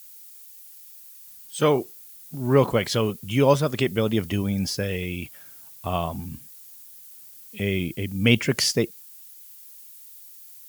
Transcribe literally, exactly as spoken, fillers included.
So, real quick, so do you also have the capability of doing, say, um, a a matrix state?